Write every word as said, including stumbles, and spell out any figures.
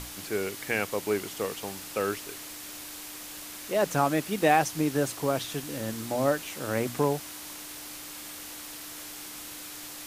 to camp. I believe it starts on Thursday. Yeah, Tommy, if you'd asked me this question in March or April,